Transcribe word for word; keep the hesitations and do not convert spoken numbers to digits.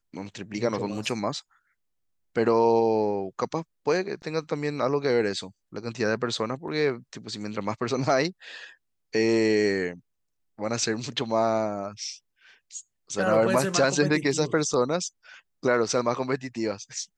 no nos triplican, no mucho son mucho más. más, pero capaz puede que tenga también algo que ver eso, la cantidad de personas, porque tipo, si mientras más personas hay, eh, van a ser mucho más, o sea, van a Claro, haber pueden más ser más chances de que esas competitivos. personas, claro, sean más competitivas.